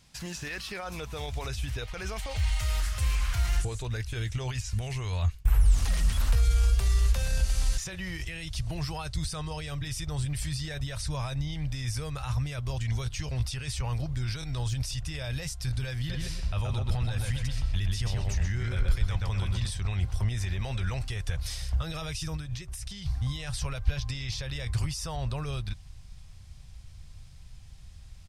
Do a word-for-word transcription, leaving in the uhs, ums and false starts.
Smith et Ed Sheeran notamment pour la suite et après les infos. Retour de l'actu avec Loris, bonjour. Salut Eric, bonjour à tous. Un mort et un blessé dans une fusillade hier soir à Nîmes. Des hommes armés à bord d'une voiture ont tiré sur un groupe de jeunes dans une cité à l'est de la ville avant, avant de, de prendre la fuite. Les tirs ont eu lieu près d'un point de deal selon les premiers éléments de l'enquête. Un grave accident de jet ski hier sur la plage des Chalets à Gruissant dans l'Aude.